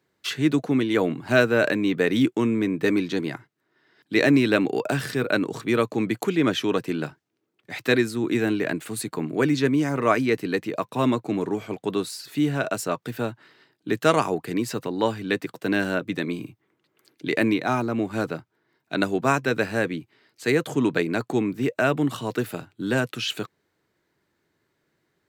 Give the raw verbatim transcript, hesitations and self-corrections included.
أشهدكم اليوم هذا أني بريء من دم الجميع، لأني لم أؤخر أن أخبركم بكل مشورة الله. احترزوا إذن لأنفسكم ولجميع الرعية التي أقامكم الروح القدس فيها أساقفة لترعوا كنيسة الله التي اقتناها بدمه، لأني أعلم هذا، أنه بعد ذهابي سيدخل بينكم ذئاب خاطفة لا تشفق